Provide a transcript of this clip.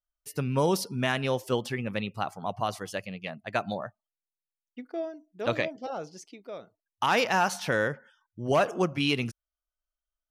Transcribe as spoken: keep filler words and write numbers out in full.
It's the most manual filtering of any platform. I'll pause for a second again. I got more. Keep going. Don't, okay. don't pause. Just keep going. I asked her what would be an example